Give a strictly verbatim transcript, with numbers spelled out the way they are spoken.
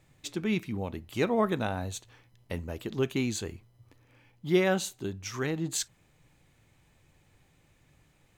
to be if you want to get organized and make it look easy. Yes, the dreaded